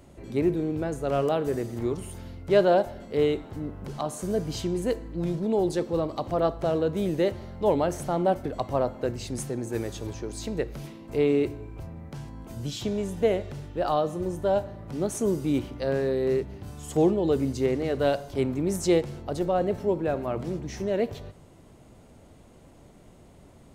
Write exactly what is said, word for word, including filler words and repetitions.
geri dönülmez zararlar verebiliyoruz. Ya da e, aslında dişimize uygun olacak olan aparatlarla değil de normal standart bir aparatta dişimizi temizlemeye çalışıyoruz. Şimdi e, dişimizde ve ağzımızda nasıl bir e, sorun olabileceğine ya da kendimizce acaba ne problem var bunu düşünerek